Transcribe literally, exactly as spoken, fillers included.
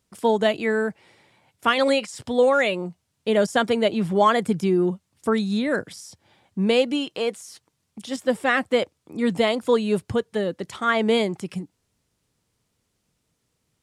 grateful that you're finally exploring, you know, something that you've wanted to do for years. Maybe it's just the fact that you're thankful you've put the, the time in to con-